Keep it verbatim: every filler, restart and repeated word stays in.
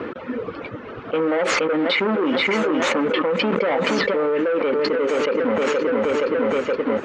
In less than two weeks, some twenty deaths were related to this sickness.